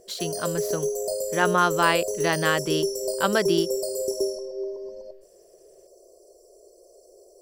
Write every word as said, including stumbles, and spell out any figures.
ꯁꯤꯡ ꯑꯃꯁꯨꯡ ꯔꯃꯥꯕꯥꯏ ꯔꯥꯅꯥꯗꯦ ꯑꯃꯗꯤ